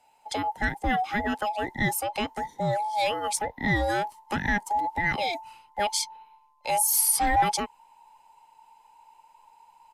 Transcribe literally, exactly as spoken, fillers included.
Jump platform however you also get the whole universal love the optimal body, which is so much